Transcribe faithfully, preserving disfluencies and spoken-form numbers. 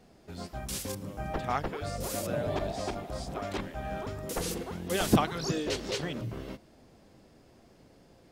Tacos is literally just stuck right now. Oh yeah, tacos is green.